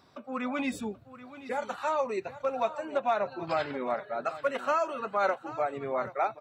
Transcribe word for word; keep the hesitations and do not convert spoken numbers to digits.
پوری ونیسو چې د خاورې د خپل وطن لپاره قرباني مې ورکړه، د خپلې خاورې لپاره قرباني مې ورکړه.